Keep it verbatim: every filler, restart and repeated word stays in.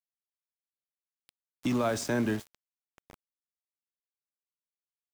Eli Sanders.